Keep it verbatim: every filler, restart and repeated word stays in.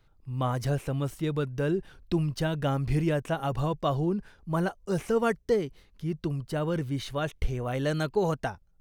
माझ्या समस्येबद्दल तुमच्या गांभीर्याचा अभाव पाहून मला असं वाटतंय की तुमच्यावर विश्वास ठेवायला नको होता.